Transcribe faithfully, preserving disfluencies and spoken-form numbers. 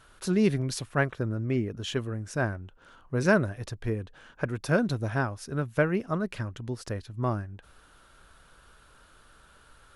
After leaving Mister Franklin and me at the Shivering Sand, Rosanna, it appeared, had returned to the house in a very unaccountable state of mind.